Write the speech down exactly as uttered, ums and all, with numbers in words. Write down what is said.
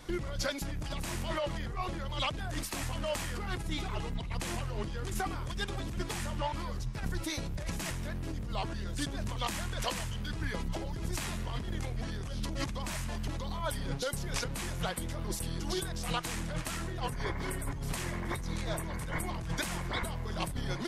Emergency, we are super around here. Round here, man, I'm big super around here. Crime scene, I don't want to be around here. Mister Man, what you doing if you don't come around here? Everything, expected people are here. The dead man, I'm better than in the grave. How you this dead man, minimum here. When you got hospital, you got all here. Them chase them place like Mikaluski. Do election like temporary out here. P G F, them want to death, and that will have been.